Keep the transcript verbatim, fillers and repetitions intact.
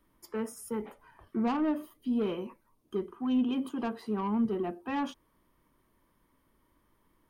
Cette espèce s'est raréfiée depuis l'introduction de la pêche.